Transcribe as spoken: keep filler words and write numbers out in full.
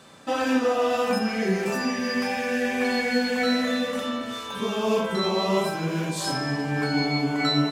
My love within the prophets.